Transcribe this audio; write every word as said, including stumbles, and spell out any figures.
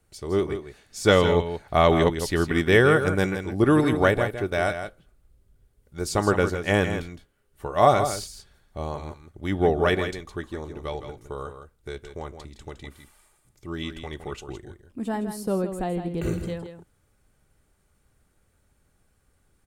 Absolutely. So uh, we uh, hope we to see everybody there. there. And then, and then literally right, right after that, that the summer, summer doesn't end, end for us. Um, we roll right, right into, into curriculum development, development for the twenty twenty-three twenty-four school year. Which I'm so excited to get into.